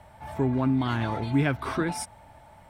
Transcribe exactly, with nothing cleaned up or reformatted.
for one mile. We have Chris